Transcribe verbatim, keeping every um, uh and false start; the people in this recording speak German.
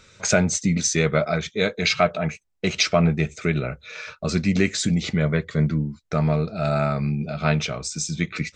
seinen Stil sehr, weil er, er schreibt eigentlich echt spannende Thriller. Also die legst du nicht mehr weg, wenn du da mal ähm, reinschaust. Das ist wirklich